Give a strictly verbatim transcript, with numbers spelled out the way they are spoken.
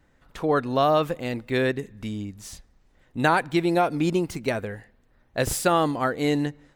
toward love and good deeds, not giving up meeting together, as some are in